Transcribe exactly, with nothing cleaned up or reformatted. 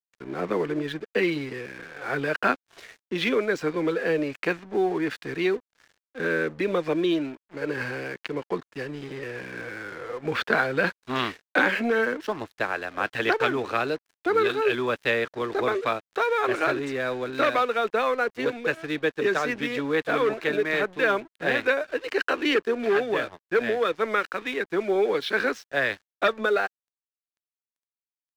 هذا ولم يجد أي علاقة. يجيو الناس هذوما الآن يكذبوا ويفتريوا بمضامين معناها كما قلت يعني مفتعلة. مم. احنا شو مفتعلة معناتها اللي قالوا غلط الوثائق والغرفة السرية ولا طبعا غلط ونعطيهم والتسريبات نتاع الفيديوهات والمكالمات نتحداهم. هذا هذيك قضية تهمه هو تهمه هو ثم قضية تهمه هو شخص. ايه. أما